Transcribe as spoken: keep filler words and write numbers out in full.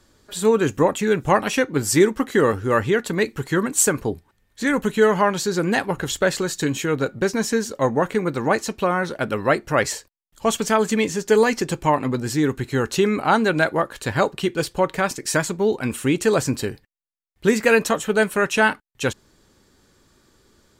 This episode is brought to you in partnership with Xero Procure, who are here to make procurement simple. Xero Procure harnesses a network of specialists to ensure that businesses are working with the right suppliers at the right price. Hospitality Meets is delighted to partner with the Xero Procure team and their network to help keep this podcast accessible and free to listen to. Please get in touch with them for a chat. Just